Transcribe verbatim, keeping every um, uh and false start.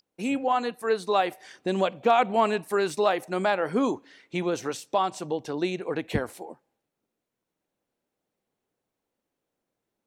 he wanted for his life than what God wanted for his life, no matter who he was responsible to lead or to care for.